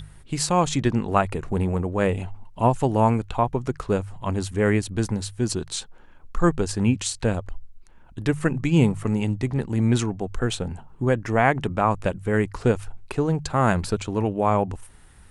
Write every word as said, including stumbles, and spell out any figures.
He saw she didn't like it when he went away, off along the top of the cliff on his various business visits, purpose in each step, a different being from the indignantly miserable person who had dragged about that very cliff, killing time such a little while before.